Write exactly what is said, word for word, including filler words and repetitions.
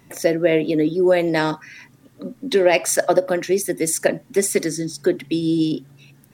said, where, you know, U N uh, directs other countries that this this citizens could be